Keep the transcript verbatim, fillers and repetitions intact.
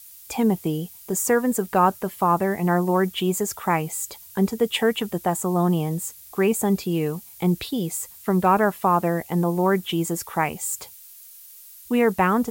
Timothy, the servants of God the Father and our Lord Jesus Christ, unto the church of the Thessalonians, grace unto you, and peace, from God our Father and the Lord Jesus Christ. We are bound to